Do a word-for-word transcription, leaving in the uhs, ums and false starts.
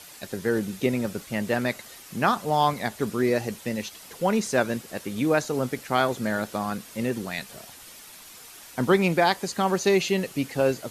at the very beginning of the pandemic, not long after Bria had finished twenty-seventh at the U S Olympic Trials Marathon in Atlanta. I'm bringing back this conversation because a